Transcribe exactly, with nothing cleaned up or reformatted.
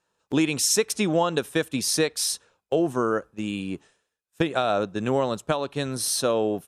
leading sixty-one to fifty-six over the uh, the New Orleans Pelicans. So